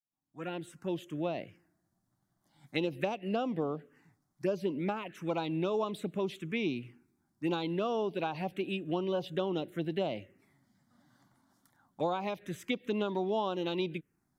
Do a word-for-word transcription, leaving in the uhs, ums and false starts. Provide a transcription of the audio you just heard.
what I'm supposed to weigh. And if that number doesn't match what I know I'm supposed to be, then I know that I have to eat one less donut for the day. Or I have to skip the number one and I need to